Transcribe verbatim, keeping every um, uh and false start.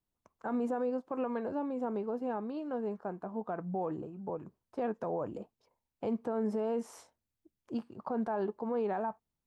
A mis amigos, por lo menos a mis amigos y a mí, nos encanta jugar voleibol, ¿cierto? Vole. Entonces, y con tal como ir a la